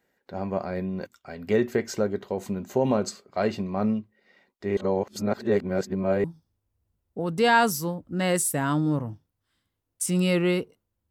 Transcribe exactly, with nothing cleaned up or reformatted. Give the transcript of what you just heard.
Da haben wir einen, einen Geldwechsler getroffen, einen vormals reichen Mann, der nach der Mai. Ụdị azụ na-ese anwụrụ tinyere